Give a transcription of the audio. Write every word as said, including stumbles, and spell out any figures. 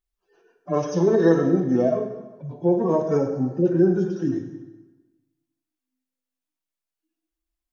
A la Segona Guerra Mundial, el poble va quedar completament destruït.